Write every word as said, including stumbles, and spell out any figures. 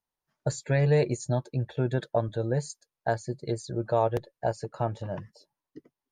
Australia is not included on the list as it is regarded as a continent.